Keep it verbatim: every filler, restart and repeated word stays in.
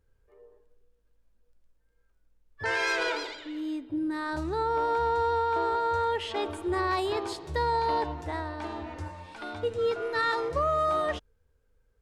Видно, лошадь знает что-то, видно, лошадь.